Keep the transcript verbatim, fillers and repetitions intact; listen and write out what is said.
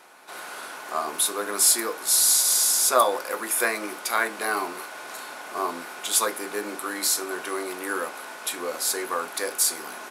Um, so they're going to seal, sell everything tied down, um, just like they did in Greece and they're doing in Europe, to uh, save our debt ceiling.